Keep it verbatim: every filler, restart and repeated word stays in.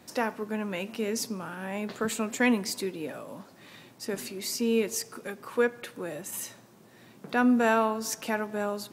Next step we're going to make is my personal training studio. So if you see, it's equipped with dumbbells, kettlebells,